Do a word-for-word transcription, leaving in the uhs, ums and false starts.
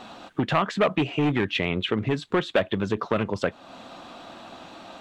who talks about behavior change from his perspective as a clinical psychologist.